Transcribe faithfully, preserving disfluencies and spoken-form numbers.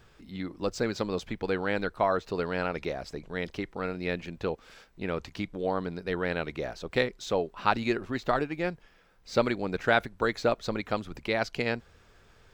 You let's say with some of those people, they ran their cars till they ran out of gas. They ran, keep running the engine till, you know, to keep warm, and they ran out of gas. Okay, so how do you get it restarted again? Somebody, when the traffic breaks up, somebody comes with a gas can.